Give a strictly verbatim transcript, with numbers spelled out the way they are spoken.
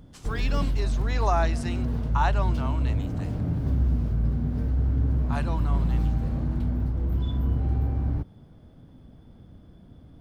Freedom is realizing I don't own anything. I don't own anything.